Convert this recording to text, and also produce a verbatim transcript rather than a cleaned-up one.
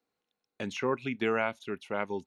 and shortly thereafter travelled